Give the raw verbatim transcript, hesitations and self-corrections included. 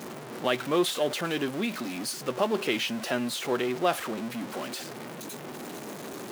Like most alternative weeklies, the publication tends toward a left-wing viewpoint.